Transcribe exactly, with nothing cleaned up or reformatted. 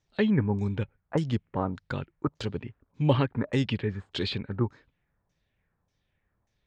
ꯑꯩꯅ ꯃꯉꯣꯟꯗ ꯑꯩꯒꯤ ꯄꯥꯟ ꯀꯥꯔꯗ ꯎꯠꯇ꯭ꯔꯕꯗꯤ ꯃꯍꯥꯛꯅ ꯑꯩꯒꯤ ꯔꯦꯖꯤꯁꯇ꯭ꯔꯦꯁꯟ ꯑꯗꯨ